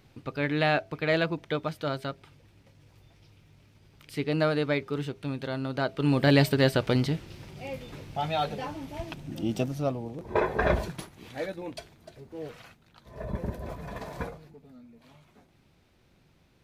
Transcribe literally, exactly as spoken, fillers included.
पकडला पकडायला खूप टफ असतो हा साप. सेकंदामध्ये बाईट करू शकतो मित्रांनो. दात पण मोठाले असतात त्या सापांचे. याच्यातच चालू आहे का दोन